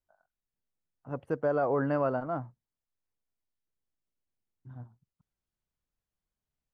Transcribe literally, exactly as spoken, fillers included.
सबसे पहला उड़ने वाला ना। हाँ।